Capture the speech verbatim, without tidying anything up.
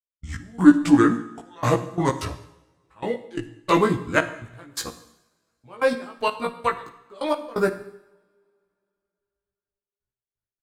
यो रेस्टुरेन्ट खुला छ, ठाउँ एकदमै ल्याक छ। मलाई यहाँ बस्न पटक्क मन पर्दैन।